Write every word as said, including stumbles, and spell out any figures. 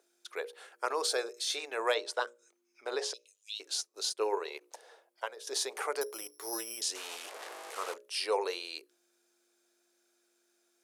script, and also she narrates that Melissa narrates the story, and it's this incredibly breezy, kind of jolly